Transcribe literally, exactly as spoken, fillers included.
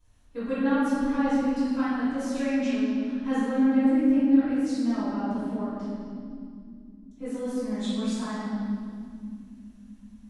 It would not surprise me to find that the stranger has learned everything there is to know about the fort." His listeners were silent.